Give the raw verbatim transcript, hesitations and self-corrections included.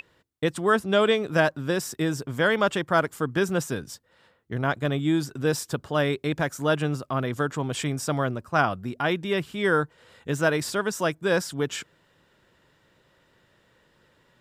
It's worth noting that this is very much a product for businesses. You're not going to use this to play Apex Legends on a virtual machine somewhere in the cloud. The idea here is that a service like this, which